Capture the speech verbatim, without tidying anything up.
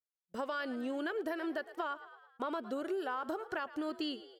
भवान् न्यूनं धनं दत्त्वा मम दुर्लाभं प्राप्नोति।